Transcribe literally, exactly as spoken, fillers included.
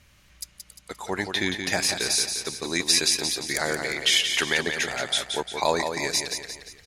According to Tacitus, the belief systems of the Iron Age Germanic tribes were polytheistic.